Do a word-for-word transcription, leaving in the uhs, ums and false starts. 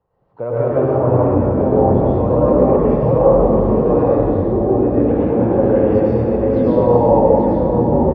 Creo que